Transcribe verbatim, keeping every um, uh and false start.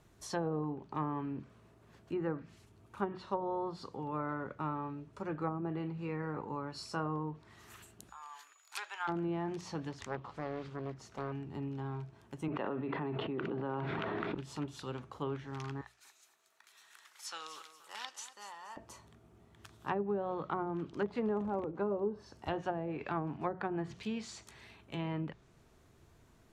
So um, either punch holes or um, put a grommet in here or sew um, ribbon on the end so this will close when it's done. And uh, I think that would be kind of cute with, a, with some sort of closure on it. So that's that. I will um, let you know how it goes as I um, work on this piece. And